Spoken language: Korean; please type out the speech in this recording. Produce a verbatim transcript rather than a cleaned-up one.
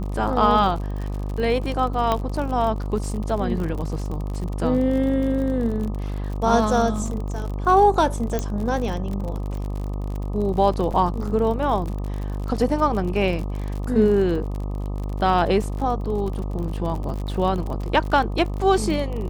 진짜 어. 아 레이디 가가 코첼라 그거 진짜 많이 음. 돌려봤었어. 진짜. 음 맞아 아. 진짜 파워가 진짜 장난이 아닌 것 같아. 오 맞아. 아 음. 그러면 갑자기 생각난 게 그 나 음. 에스파도 조금 좋아한 것 같아. 좋아하는 것 같아. 약간 예쁘신 음.